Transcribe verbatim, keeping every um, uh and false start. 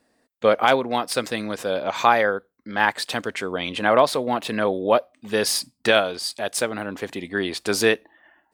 but I would want something with a, a higher max temperature range. And I would also want to know what this does at seven hundred fifty degrees. Does it